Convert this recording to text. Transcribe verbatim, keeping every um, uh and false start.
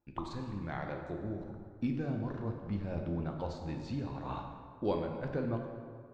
تسلم على القبور إذا مرت بها دون قصد الزيارة. ومن أتى المقبرة